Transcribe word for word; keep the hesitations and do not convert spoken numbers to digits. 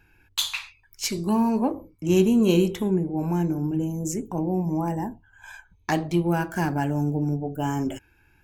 Kigongo ly'erinnya erituumibwa omwana omulenzi oba omuwala addibwako abalongo mu Buganda.